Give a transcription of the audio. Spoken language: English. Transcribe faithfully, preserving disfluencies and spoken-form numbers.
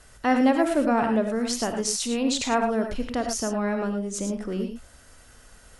I have never forgotten a verse that this strange traveler picked up somewhere among the Zincli.